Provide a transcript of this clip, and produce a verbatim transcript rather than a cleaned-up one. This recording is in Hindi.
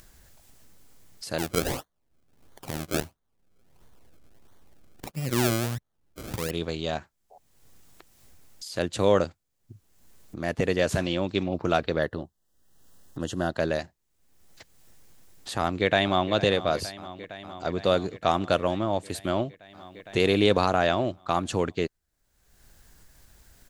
Salve. Compu. तेरी भैया चल छोड़। मैं तेरे जैसा नहीं हूँ कि मुंह फुला के बैठूं। मुझ में अकल है। शाम के टाइम आऊंगा तेरे पास। अभी तो अग, काम कर रहा हूँ, मैं ऑफिस में हूँ। तेरे लिए बाहर आया हूँ काम छोड़ के।